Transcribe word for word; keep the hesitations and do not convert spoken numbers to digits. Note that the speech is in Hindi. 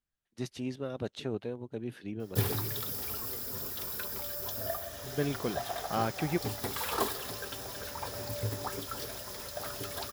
जिस चीज में आप अच्छे होते हैं वो कभी फ्री में मत करिए। बिल्कुल। आ, क्योंकि